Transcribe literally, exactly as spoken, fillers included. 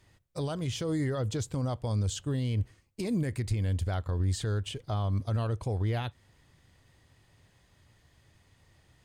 Let me show you, I've just thrown up on the screen in Nicotine and Tobacco Research, um, an article, React